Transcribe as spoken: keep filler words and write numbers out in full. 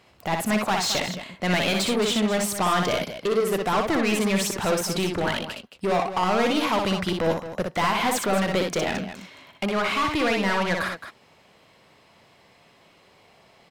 That's my question. Then my intuition responded, it is about the reason you're supposed to do blank. You are already helping people, but that has grown a bit dim. And you're happy right now in your